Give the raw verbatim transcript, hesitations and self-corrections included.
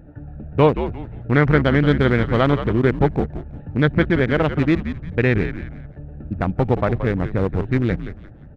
dos. Un enfrentamiento entre venezolanos que dure poco. Una especie de guerra civil breve. Y tampoco parece demasiado posible.